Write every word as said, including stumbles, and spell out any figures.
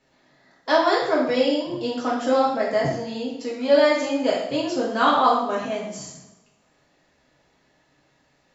I went from being in control of my destiny to realizing that things were now out of my hands.